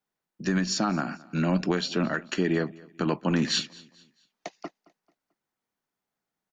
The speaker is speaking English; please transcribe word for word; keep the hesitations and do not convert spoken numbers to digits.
The Messana, northwestern Arcadia, Peloponnese.